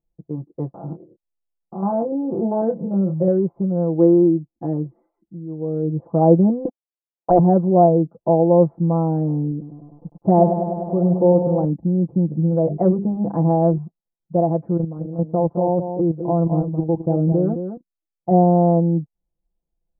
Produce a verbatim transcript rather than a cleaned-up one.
I think if uh, I work in a very similar way as you were describing. I have like all of my tasks, quote unquote, and like meetings and things like that. Everything I have that I have to remind myself of is on my Google Calendar. And